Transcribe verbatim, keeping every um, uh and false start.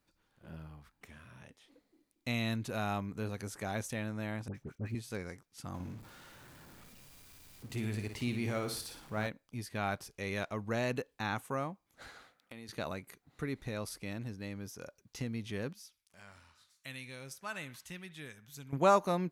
Oh God. And um, there's like this guy standing there. It's like he's just like, like some dude who's like a T V host, right? He's got a a red afro, and he's got like pretty pale skin. His name is uh, Timmy Jibbs, and he goes, "My name's Timmy Jibbs, and welcome